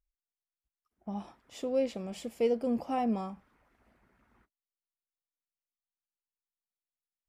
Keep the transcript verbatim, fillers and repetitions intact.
哦，是为什么？是飞得更快吗？